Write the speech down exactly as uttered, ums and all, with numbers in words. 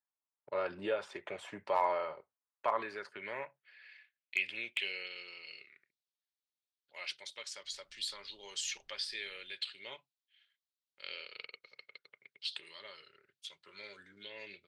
Voilà, l'I A, c'est conçu par, euh, par les êtres humains. Et donc, euh, voilà, je pense pas que ça, ça puisse un jour euh, surpasser euh, l'être humain. Euh, Parce que voilà, euh, tout simplement, l'humain